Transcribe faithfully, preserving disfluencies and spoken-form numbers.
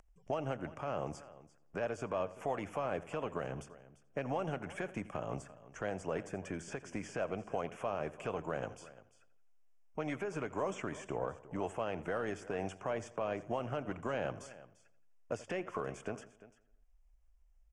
one hundred pounds, that is about forty-five kilograms, and one hundred fifty pounds translates into sixty-seven point five kilograms. When you visit a grocery store, you will find various things priced by one hundred grams. A steak, for instance,